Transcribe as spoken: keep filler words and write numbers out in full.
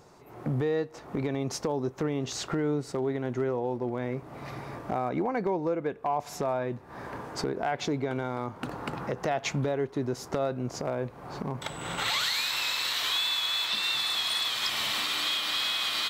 bit. We're going to install the three inch screw, so we're going to drill all the way. Uh, you want to go a little bit offside, so it's actually going to attach better to the stud inside. So